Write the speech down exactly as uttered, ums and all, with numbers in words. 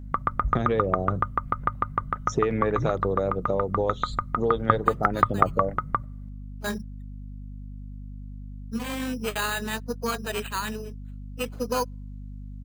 अरे यार, सेम मेरे साथ हो रहा है। बताओ, बॉस रोज मेरे को ताने सुनाता है। हम्म यार, मैं खुद बहुत परेशान हूँ कि सुबह